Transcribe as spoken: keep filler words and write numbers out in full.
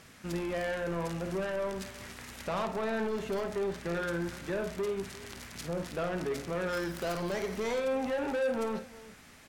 in the air and on the ground. Stop wearing those short-tail skirts, just be those darn big furs. That'll make a change in business.